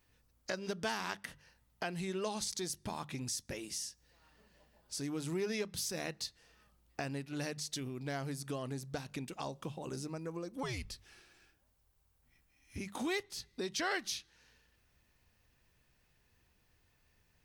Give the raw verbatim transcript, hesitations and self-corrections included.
in the back, and he lost his parking space. So he was really upset, and it led to, now he's gone, he's back into alcoholism. And they were like, wait, he quit the church.